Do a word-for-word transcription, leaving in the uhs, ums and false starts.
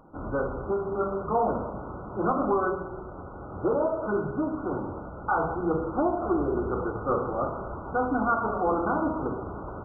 the system going. In other words, their position as the appropriators of the surplus doesn't happen automatically.